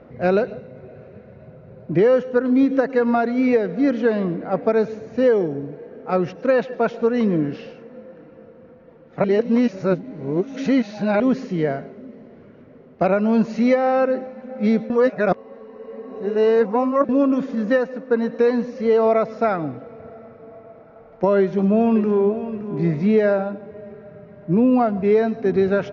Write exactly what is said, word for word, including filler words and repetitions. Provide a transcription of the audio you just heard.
Ela, Deus permita que Maria Virgem apareceu aos três pastorinhos, Frei Nissa, Xixna Lúcia, para anunciar e propagar que o mundo fizesse penitência e oração, pois o mundo vivia num ambiente desastroso.